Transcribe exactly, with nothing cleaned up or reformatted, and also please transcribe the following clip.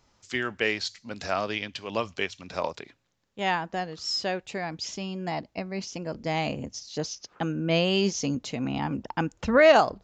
fear-based mentality into a love-based mentality. Yeah, that is so true. I'm seeing that every single day. It's just amazing to me. I'm I'm thrilled